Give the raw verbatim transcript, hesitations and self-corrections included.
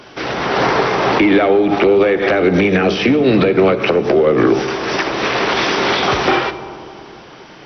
y la autodeterminación de nuestro pueblo.